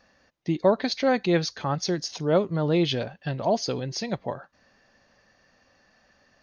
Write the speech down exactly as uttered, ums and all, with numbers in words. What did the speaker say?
The orchestra gives concerts throughout Malaysia and also in Singapore.